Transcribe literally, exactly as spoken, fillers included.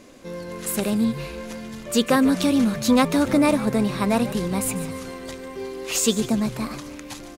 それに時間も距離も気が遠くなるほどに離れていますが、不思議とまた